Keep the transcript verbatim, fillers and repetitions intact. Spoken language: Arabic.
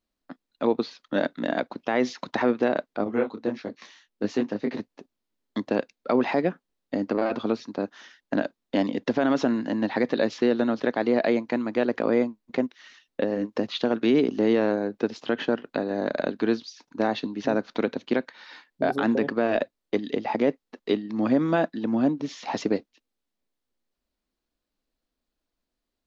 هو بص، ما- ما- كنت عايز كنت حابب ده اقول لك قدام شويه. بس انت فكره، انت اول حاجه، يعني انت بعد خلاص انت، انا يعني اتفقنا مثلا ان الحاجات الاساسيه اللي انا قلت لك عليها ايا كان مجالك او ايا كان آه، انت هتشتغل بايه، اللي هي داتا ستراكشر الجوريزمز، ده عشان مم. بيساعدك في طريقه تفكيرك. آه، بالظبط عندك ايه. بقى ال- الحاجات المهمه لمهندس حاسبات.